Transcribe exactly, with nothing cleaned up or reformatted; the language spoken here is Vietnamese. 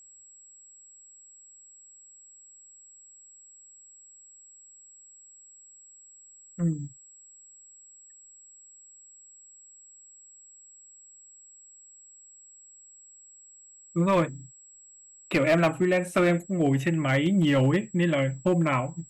Ừ. Đúng rồi, kiểu em làm freelancer em cũng ngồi trên máy nhiều ấy nên là hôm nào